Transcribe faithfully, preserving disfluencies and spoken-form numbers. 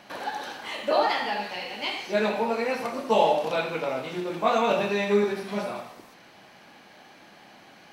どうなんだみたいなね。いやでもこれだけねサクッと答えてくれたら二重取りまだまだ全然余裕でつきました。